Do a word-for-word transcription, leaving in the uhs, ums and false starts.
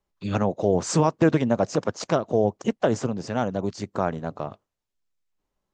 あの、こう、座ってる時になんか、やっぱ力、こう、蹴ったりするんですよね、あれ、内側になんか。